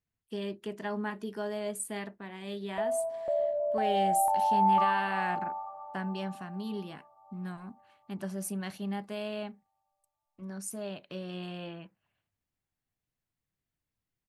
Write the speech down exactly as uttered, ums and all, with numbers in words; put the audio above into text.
qué, qué traumático debe ser para ellas, pues generar también familia, ¿no? Entonces imagínate, no sé, eh,